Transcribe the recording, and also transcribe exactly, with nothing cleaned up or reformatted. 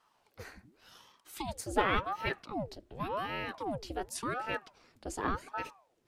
viel zu sagen hat und wenn er die Motivation hat, das auch nicht